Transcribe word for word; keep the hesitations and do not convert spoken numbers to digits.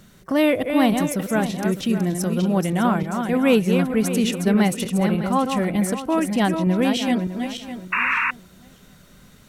Clear acquaintance of Russia to achievements of the modern art, a raising of prestige of domestic modern culture, and support young generation.